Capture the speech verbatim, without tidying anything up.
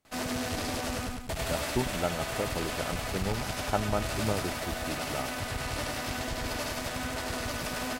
Nach stundenlanger körperlicher Anstrengung kann man immer richtig gut schlafen.